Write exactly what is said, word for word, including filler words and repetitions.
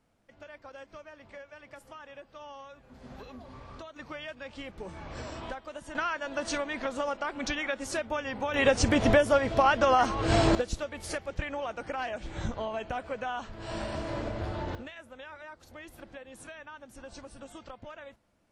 Rekao da je to velika, velika stvar jer je to, to odlikuje jednu ekipu. Tako da se nadam da ćemo mi kroz ovo takmičenje igrati sve bolje i bolje i da će biti bez ovih padova, da će to biti sve po tri nula do kraja. Ovaj, tako da, ne znam, jako smo iscrpljeni sve, nadam se da ćemo se do sutra oporaviti.